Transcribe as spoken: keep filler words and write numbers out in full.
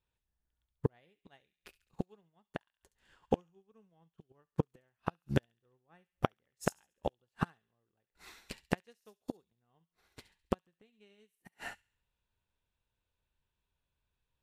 right? Like, who wouldn't want that? Or who wouldn't want to work with their husband or wife by their side all the time? Or like, that's just so cool, you know? But the thing is,